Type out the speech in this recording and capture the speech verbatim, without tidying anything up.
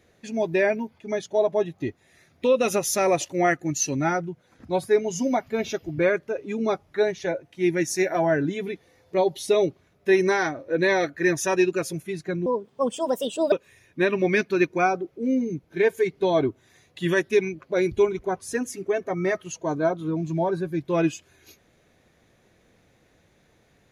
moderno que uma escola pode ter. Todas as salas com ar-condicionado, nós temos uma cancha coberta e uma cancha que vai ser ao ar livre, para a opção treinar, né, a criançada de educação física no, com chuva, sem chuva, né, no momento adequado. Um refeitório que vai ter em torno de quatrocentos e cinquenta metros quadrados, é um dos maiores refeitórios